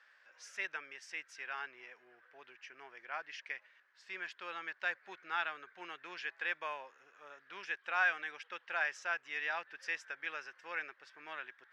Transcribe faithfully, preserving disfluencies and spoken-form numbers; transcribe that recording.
sedam mjeseci ranije u području Nove Gradiške, s time što nam je taj put naravno puno duže trebao, duže trajao nego što traje sad jer je autocesta bila zatvorena pa smo morali